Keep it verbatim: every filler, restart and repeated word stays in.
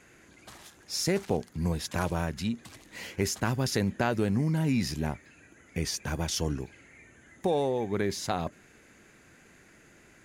Sepo no estaba allí. Estaba sentado en una isla. Estaba solo. ¡Pobre sapo!